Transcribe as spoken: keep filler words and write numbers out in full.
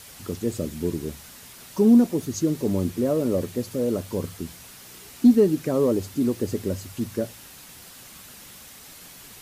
de Salzburgo, con una posición como empleado en la orquesta de la corte y dedicado al estilo que se clasifica